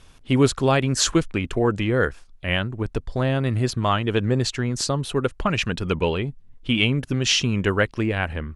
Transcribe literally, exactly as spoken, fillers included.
He was gliding swiftly toward the earth, and, with the plan in his mind of administering some sort of punishment to the bully, he aimed the machine directly at him.